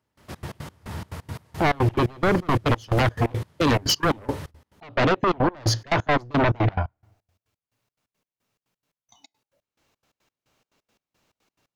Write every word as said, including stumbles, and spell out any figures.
Alrededor del personaje, en el suelo, aparecen unas cajas de madera.